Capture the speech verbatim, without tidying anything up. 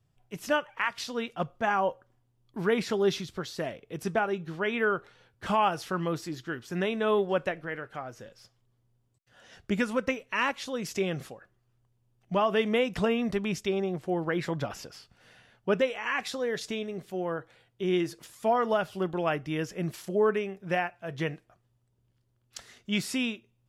it's not actually about racial issues per se. It's about a greater cause for most of these groups, and they know what that greater cause is. Because what they actually stand for, while they may claim to be standing for racial justice, what they actually are standing for is far left liberal ideas and forwarding that agenda. You see,